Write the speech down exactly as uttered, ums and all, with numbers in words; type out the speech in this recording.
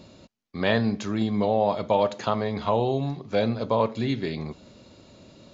Men dream more about coming home than about leaving.